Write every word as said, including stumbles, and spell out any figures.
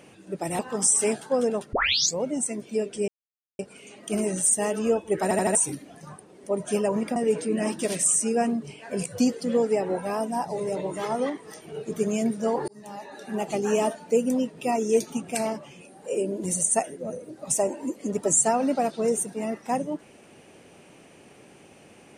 preparar consejos de los profesores, en el sentido que, que es necesario prepararse, porque es la única manera de que una vez que reciban el título de abogada o de abogado y teniendo una, una calidad técnica y ética eh, necesaria, o sea, indispensable para poder desempeñar el cargo,